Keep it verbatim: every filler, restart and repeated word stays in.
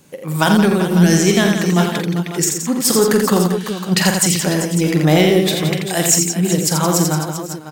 Wanderung in Neuseeland gemacht und ist gut zurückgekommen und hat sich bei mir gemeldet, und als sie wieder zu Hause war,